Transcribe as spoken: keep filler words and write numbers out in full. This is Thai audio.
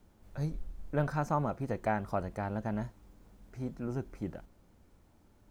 เฮ้ยเรื่องค่าซ่อมอ่ะพี่จัดการขอจัดการแล้วกันนะพี่รู้สึกผิดอ่ะ